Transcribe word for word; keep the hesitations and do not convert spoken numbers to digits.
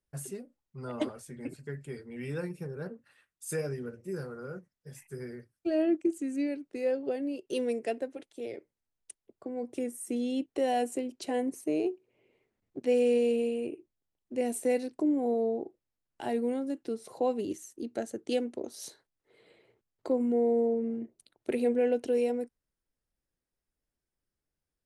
¿Así? No, significa que mi vida en general sea divertida, ¿verdad? Este, Claro que sí es divertida, Juan, y, y me encanta porque como que sí te das el chance de, de hacer como algunos de tus hobbies y pasatiempos. Como, por ejemplo, el otro día me